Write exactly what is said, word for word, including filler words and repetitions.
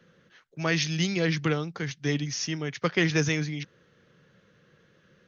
com umas linhas brancas dele em cima, tipo aqueles desenhozinhos